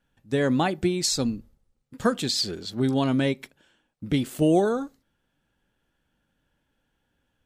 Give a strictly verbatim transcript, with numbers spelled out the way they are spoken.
there might be some purchases we want to make before